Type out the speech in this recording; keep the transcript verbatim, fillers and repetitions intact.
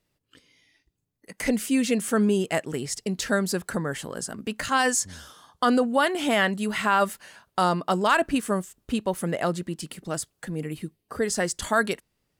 confusion for me, at least, in terms of commercialism. Because mm. on the one hand, you have um, a lot of people from the L G B T Q plus community who criticize Target